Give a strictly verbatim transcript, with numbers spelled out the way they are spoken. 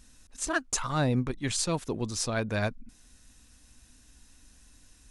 It's not time, but yourself that will decide that.